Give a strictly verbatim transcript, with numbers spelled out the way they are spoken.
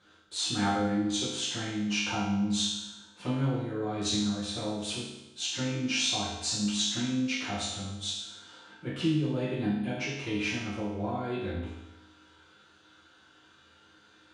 smatterings of strange tongues, familiarizing ourselves with strange sights and strange customs, accumulating an education of a wide and